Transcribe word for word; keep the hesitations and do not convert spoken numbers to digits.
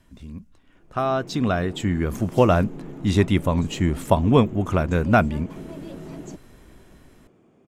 他近来去远赴波兰一些地方去访问乌克兰的难民。